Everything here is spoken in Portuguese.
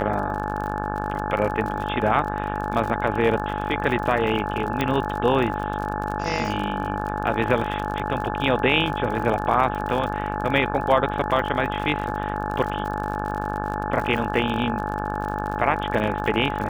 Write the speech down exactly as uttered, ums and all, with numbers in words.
para tentar tirar, mas na caseira tu fica ali, tá, e aí que um minuto, dois, é. E às vezes ela fica um pouquinho ao dente, às vezes ela passa, então eu meio concordo que essa parte é mais difícil, porque para quem não tem prática, né, experiência, né,